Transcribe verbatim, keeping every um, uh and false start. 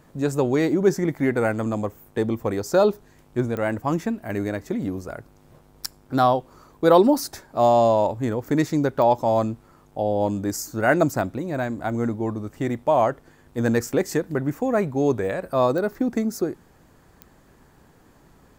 just the way you basically create a random number table for yourself using the rand function, and you can actually use that. Now, we are almost uh, you know finishing the talk on on this random sampling, and I am going to go to the theory part in the next lecture. But before I go there, uh, there are a few things. So